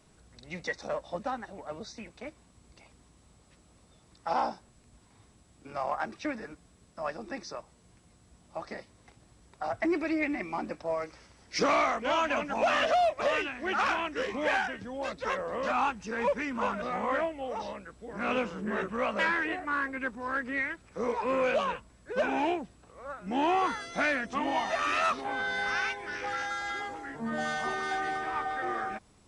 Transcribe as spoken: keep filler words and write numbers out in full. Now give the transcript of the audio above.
You just uh, hold on. I will, I will see. Okay. Okay. Ah. Uh, no, I'm sure then. No, I don't think so. Okay. Uh, anybody here named Mondeport? Sure, Mondeport. Hey, which Mondeport did you want there, huh? I'm J P Mondeport. Elmo Mondeport. Now this is my brother. Harriet Mondeport here. Who, who is it? Who? More? Hey, it's more.